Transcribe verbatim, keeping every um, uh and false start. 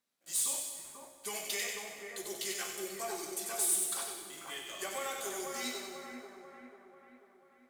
Biso donc to koke na bomba o tina suka. Ya mona to